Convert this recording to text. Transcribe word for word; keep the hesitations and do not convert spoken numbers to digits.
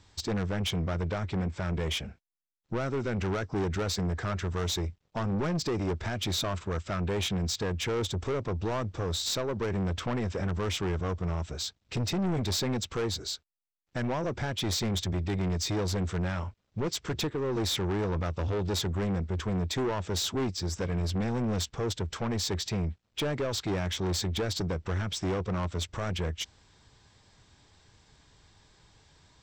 intervention by the Document Foundation. Rather than directly addressing the controversy, on Wednesday the Apache Software Foundation instead chose to put up a blog post celebrating the twentieth anniversary of OpenOffice, continuing to sing its praises. And while Apache seems to be digging its heels in for now, what's particularly surreal about the whole disagreement between the two Office suites is that in his mailing list post of twenty sixteen, Jagielski actually suggested that perhaps the OpenOffice project